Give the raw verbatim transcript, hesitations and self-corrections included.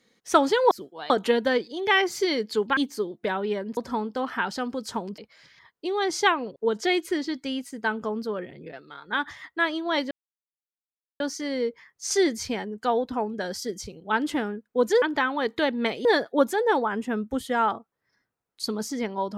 首先我组、欸、我觉得应该是主办一组表演沟通都好像不重叠，因为像我这一次是第一次当工作人员嘛，那那因为就就是事前沟通的事情完全我这单位对每一个我真的完全不需要什么事前沟通，